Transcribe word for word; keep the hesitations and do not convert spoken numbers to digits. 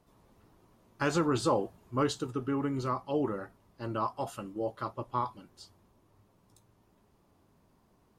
As a result, most of the buildings are older and are often walk-up apartments.